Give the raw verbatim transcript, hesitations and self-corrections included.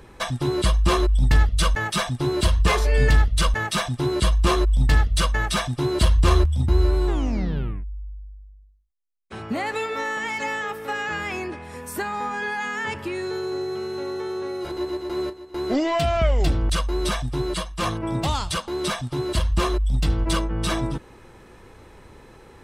Never mind, I'll find someone like you. Whoa! Ah.